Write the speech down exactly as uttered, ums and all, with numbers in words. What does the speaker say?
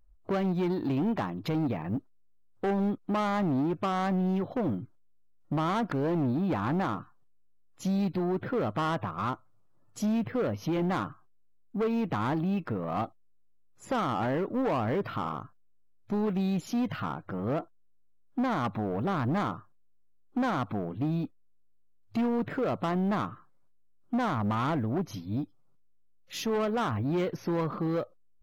观音灵感真言：嗡嘛尼巴尼吽，玛格尼亚那，基督特巴达，基特谢那，威达里葛，萨尔沃尔塔，布利西塔格，那卜拉那，那卜利，丢特班那，那麻卢吉，说腊耶梭呵。